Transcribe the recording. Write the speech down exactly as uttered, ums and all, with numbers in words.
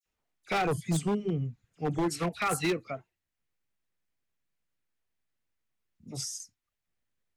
Cara, eu fiz um, um hamburguesão caseiro, cara. Nossa.